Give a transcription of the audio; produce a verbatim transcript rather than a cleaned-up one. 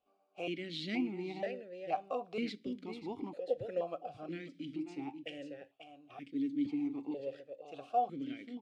Heden zijn we weer. Zijn we weer. Ja, ook deze podcast wordt nog opgenomen vanuit Ibiza. En, en ik wil het met je hebben over telefoongebruik.